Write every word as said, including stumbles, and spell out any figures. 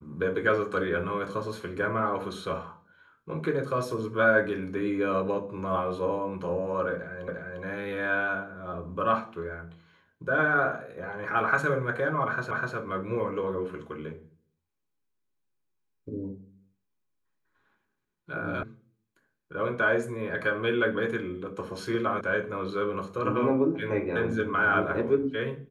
ب بكذا طريقة، إن هو يتخصص في الجامعة أو في الصحة. ممكن يتخصص بقى جلدية، بطن، عظام، طوارئ، عن عناية، براحته يعني. ده يعني على حسب المكان وعلى حسب حسب مجموعه اللي هو جابه في الكلية. مم. آآ مم. لو أنت عايزني أكمّل لك بقية التفاصيل بتاعتنا وإزاي طب أنا بنختارها، بقول لك ممكن حاجة، تنزل معايا على القهوة، نتقابل. أوكي؟